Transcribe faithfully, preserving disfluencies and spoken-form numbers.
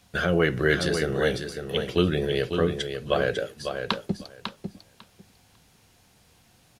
highway bridges highway and bridges link, and including the approach viaducts. viaducts.